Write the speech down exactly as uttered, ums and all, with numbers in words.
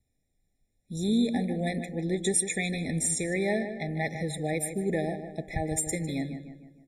Yi underwent religious training in Syria and met his wife Huda, a Palestinian.